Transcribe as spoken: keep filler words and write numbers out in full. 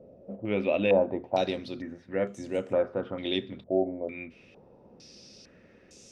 Früher so alle, ja, klar, die haben so dieses Rap, dieses Rap-Lifestyle schon gelebt mit Drogen und